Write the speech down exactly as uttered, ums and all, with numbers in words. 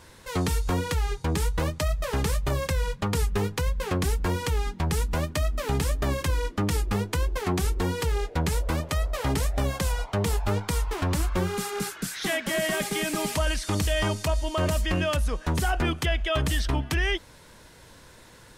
Cheguei aqui no baile, escutei um papo maravilhoso. Sabe o que que eu descobri?